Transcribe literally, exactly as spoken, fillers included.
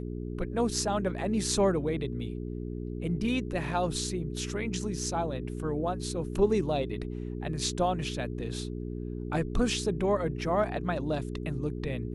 but no sound of any sort awaited me. Indeed, the house seemed strangely silent for one so fully lighted, and astonished at this, I pushed the door ajar at my left and looked in.